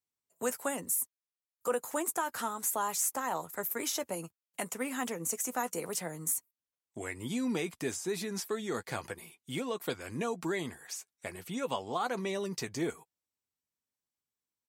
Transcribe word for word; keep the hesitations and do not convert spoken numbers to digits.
with Quince. Go to quince.com slash style for free shipping and three sixty-five day returns. When you make decisions for your company, you look for the no-brainers. And if you have a lot of mailing to do,